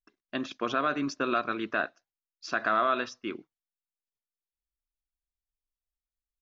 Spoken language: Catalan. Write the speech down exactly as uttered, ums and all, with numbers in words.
Ens posava dins de la realitat: s'acabava l'estiu.